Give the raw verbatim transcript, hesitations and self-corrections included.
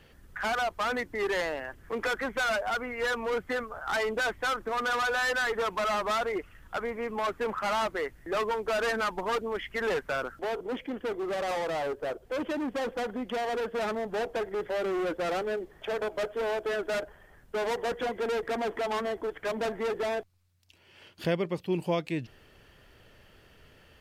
खारा पानी पी रहे हैं। उनका किस्सा अभी ये मौसम आइंदा सर्द होने वाला है ना, इधर बर्फबारी, अभी भी मौसम खराब है, लोगों का रहना बहुत मुश्किल है सर, बहुत मुश्किल से गुजारा हो रहा है सर। ऐसे भी सर सर्दी के हवाले से हमें बहुत तकलीफ हो रही है सर। हमें छोटे बच्चे होते हैं सर, तो वो बच्चों के लिए कम अज कम हमें कुछ कंबल दिए जाए। खैबर पख्तूनख्वा के